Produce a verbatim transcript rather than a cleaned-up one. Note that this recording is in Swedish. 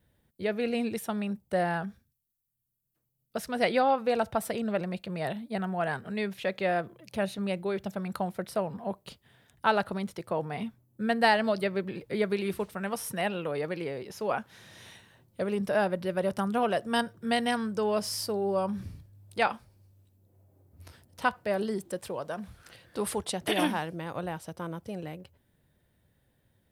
jag vill liksom inte, vad ska man säga, jag har velat passa in väldigt mycket mer genom åren. Och nu försöker jag kanske mer gå utanför min comfort zone. Och alla kommer inte tycka om mig. Men däremot, jag vill, jag vill ju fortfarande vara snäll och jag vill ju så. Jag vill inte överdriva det åt andra hållet. Men, men ändå så, ja, tappar jag lite tråden. Då fortsätter jag här med att läsa ett annat inlägg.